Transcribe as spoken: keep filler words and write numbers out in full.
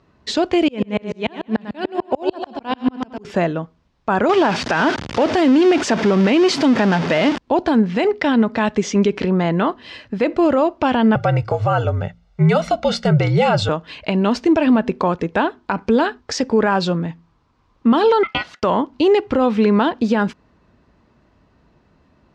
περισσότερη ενέργεια να κάνω όλα τα πράγματα που θέλω. Παρόλα αυτά, όταν είμαι εξαπλωμένη στον καναπέ, όταν δεν κάνω κάτι συγκεκριμένο, δεν μπορώ παρά να πανικοβάλλομαι. Νιώθω πως τεμπελιάζω, ενώ στην πραγματικότητα απλά ξεκουράζομαι. Μάλλον αυτό είναι πρόβλημα για ανθρώπους